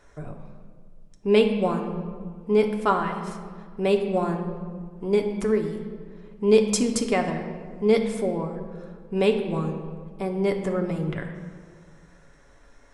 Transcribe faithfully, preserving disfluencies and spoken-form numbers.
Make one, knit five, make one, knit three, knit two together, knit four, make one, and knit the remainder.